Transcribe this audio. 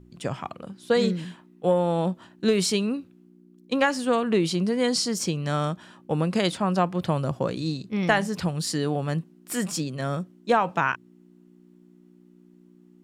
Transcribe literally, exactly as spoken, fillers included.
就好了。所以我旅行应该是说旅行这件事情呢，我们可以创造不同的回忆、嗯、但是同时我们自己呢要把